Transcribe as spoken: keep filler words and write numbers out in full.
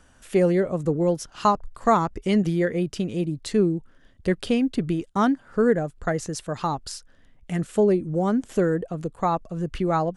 failure of the world's hop crop in the year eighteen eighty-two, there came to be unheard of prices for hops, and fully one-third of the crop of the Puyallup